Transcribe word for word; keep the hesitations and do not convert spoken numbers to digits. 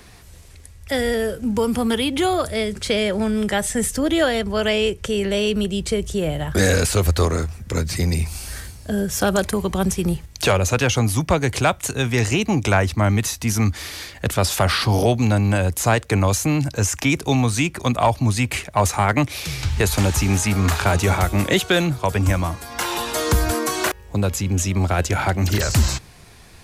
Uh, buon pomeriggio, eh, c'è un gas in studio e vorrei che lei mi dice chi era. Eh, Salvatore Branzini. Uh, Salvatore Branzini. Tja, das hat ja schon super geklappt. Wir reden gleich mal mit diesem etwas verschrobenen Zeitgenossen. Es geht um Musik und auch Musik aus Hagen. Hier ist hundertsieben Komma sieben Radio Hagen. Ich bin Robin Hirmer. hundertsieben Komma sieben Radio Hagen hier.